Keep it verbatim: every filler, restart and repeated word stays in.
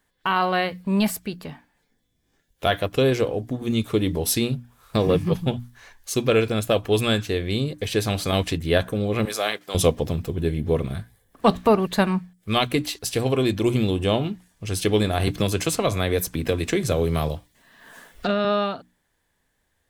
ale nespíte. Tak a to je, že obuvník chodí bosý, lebo super, že ten stav poznáte vy, ešte sa musí naučiť, ako môžem ísť na hypnózu a potom to bude výborné. Odporúčam. No a keď ste hovorili druhým ľuďom, že ste boli na hypnóze, čo sa vás najviac pýtali, čo ich zaujímalo? Uh,